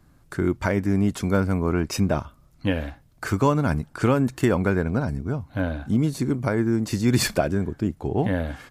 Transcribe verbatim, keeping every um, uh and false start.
그 바이든이 중간 선거를 진다. 예. 그거는 아니 그렇게 연결되는 건 아니고요. 예. 이미 지금 바이든 지지율이 좀 낮은 것도 있고 예.